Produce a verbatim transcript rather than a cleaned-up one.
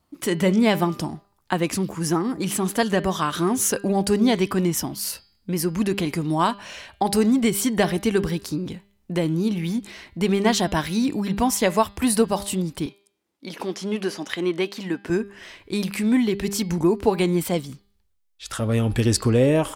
Dany a vingt ans. Avec son cousin, il s'installe d'abord à Reims où Anthony a des connaissances. Mais au bout de quelques mois, Anthony décide d'arrêter le breaking. Dany, lui, déménage à Paris où il pense y avoir plus d'opportunités. Il continue de s'entraîner dès qu'il le peut et il cumule les petits boulots pour gagner sa vie. J'ai travaillé en périscolaire,